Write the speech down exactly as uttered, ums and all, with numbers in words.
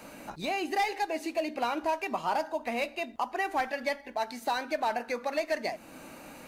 ये इजराइल का basically plan था कि भारत को कहे कि अपने फाइटर जेट पाकिस्तान के बॉर्डर के ऊपर लेकर जाए।